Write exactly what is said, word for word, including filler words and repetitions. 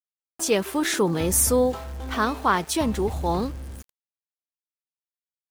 姐夫蜀梅酥，盘花卷竹红。